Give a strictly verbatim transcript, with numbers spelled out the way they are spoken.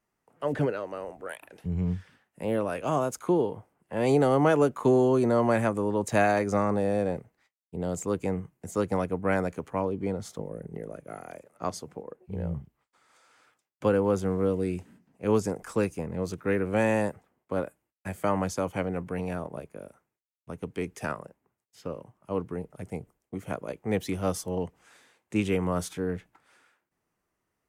I'm coming out with my own brand. Mm-hmm. And you're like, oh, that's cool. And, you know, it might look cool. You know, it might have the little tags on it. And, you know, it's looking it's looking like a brand that could probably be in a store. And you're like, all right, I'll support, you know. Mm-hmm. But it wasn't really, it wasn't clicking. It was a great event, but I found myself having to bring out like a like a big talent. So I would bring, I think we've had like Nipsey Hussle, D J Mustard,